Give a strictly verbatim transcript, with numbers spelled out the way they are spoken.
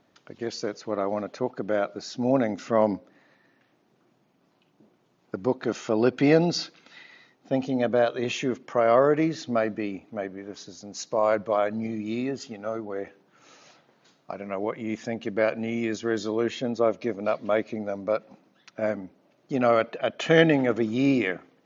I guess that's what I want to talk about this morning from the book of Philippians, thinking about the issue of priorities. Maybe maybe this is inspired by New Year's, you know, where I don't know what you think about New Year's resolutions. I've given up making them, but, um, you know, a, a turning of a year